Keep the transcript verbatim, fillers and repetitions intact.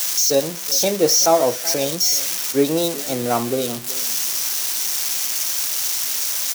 Soon came the sound of trains ringing and rumbling.